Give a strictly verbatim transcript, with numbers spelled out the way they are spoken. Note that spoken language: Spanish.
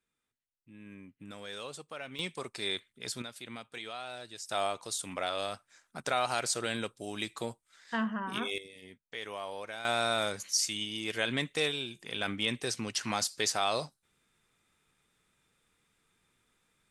Mm, novedoso para mí porque es una firma privada, yo estaba acostumbrado a, a trabajar solo en lo público, Ajá. eh, pero ahora sí, realmente el, el ambiente es mucho más pesado.